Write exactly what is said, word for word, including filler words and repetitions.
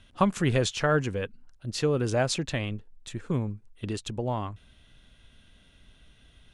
Humphrey has charge of it until it is ascertained to whom it is to belong.